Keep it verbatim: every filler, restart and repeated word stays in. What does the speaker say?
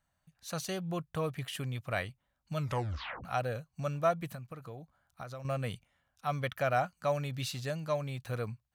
सासे बौद्ध भिक्षुनिफ्राय मोनथाम आरो मोनबा बिथोनफोरखौ आजावनानै आम्बेडकरआ गावनि बिसिजों गावनि धोरोम